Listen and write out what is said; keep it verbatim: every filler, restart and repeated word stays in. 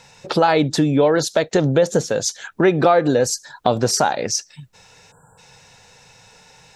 applied to your respective businesses, regardless of the size.